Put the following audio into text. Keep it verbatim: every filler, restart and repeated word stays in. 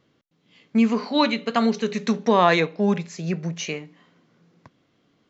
Не выходит, потому что ты тупая курица ебучая.